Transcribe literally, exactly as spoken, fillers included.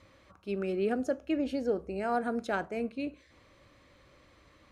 आपकी मेरी हम सबकी विशेज़ होती हैं और हम चाहते हैं कि